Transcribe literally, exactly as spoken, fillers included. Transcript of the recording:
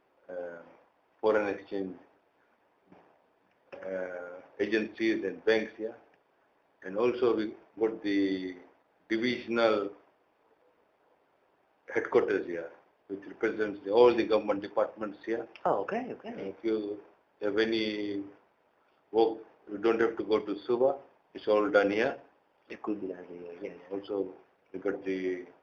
uh, foreign exchange uh, agencies and banks here. And also we got the divisional headquarters here, which represents the, all the government departments here. Oh, okay, okay. And if you have any work, you don't have to go to Suva. It's all done here. It could be done here, yes. Also, we got the